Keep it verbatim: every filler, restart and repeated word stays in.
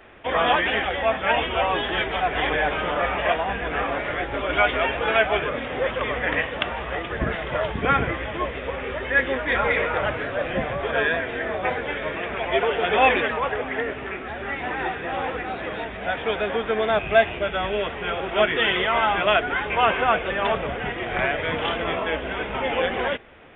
Tak što, da uzmemo na flex pa da ovo se otvori, se ladi. Dva sata ja odam.